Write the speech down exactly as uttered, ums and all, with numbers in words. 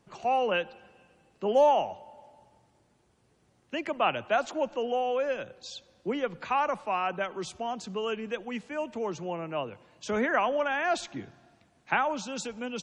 call it the law. Think about it. That's what the law is. We have codified that responsibility that we feel towards one another. So here, I want to ask you, how is this administration